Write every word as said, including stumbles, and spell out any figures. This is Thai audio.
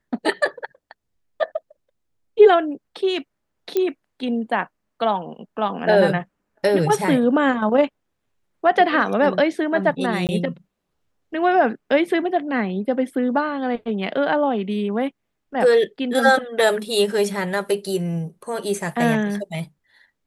ที่เราคีบคีบกินจากกล่องกล่องอัเออนนั้นนะนะเออนึกว่าใช่ซื้อมาเว้ยว่าจะถามว่าแบบเอ้ยซื้อทำทำเอมาจากไหนงจะนึกว่าแบบเอ้ยซื้อมาจากไหนจะไปซื้อบ้างอะไรอย่างเงี้ยเอออร่อยดีเว้ยแบบคือกินจนเริ่มเดิมทีคือฉันน่ะไปกินพวกอิซากาอ่ายะใช่ไหม